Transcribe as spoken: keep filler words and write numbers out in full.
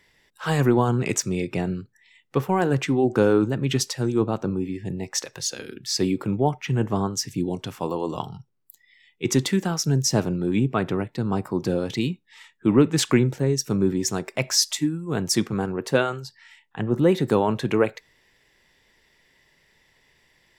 Hi everyone, it's me again. Before I let you all go, let me just tell you about the movie for next episode, so you can watch in advance if you want to follow along. It's a two thousand seven movie by director Michael Dougherty, who wrote the screenplays for movies like X two and Superman Returns, and would later go on to direct